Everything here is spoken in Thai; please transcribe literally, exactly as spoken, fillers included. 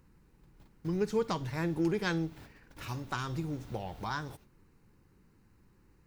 มึงก็ช่วยตอบแทนกูด้วยกันทำตามที่กูบอกบ้าง